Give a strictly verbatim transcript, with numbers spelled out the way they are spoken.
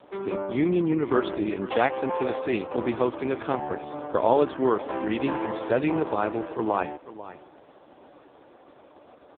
Union University in Jackson, Tennessee will be hosting a conference for all it's worth reading and studying the Bible for life.